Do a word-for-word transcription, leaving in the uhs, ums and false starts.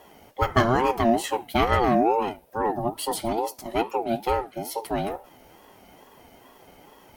La parole est à Monsieur Pierre Alamo pour le groupe socialiste, républicain et citoyen.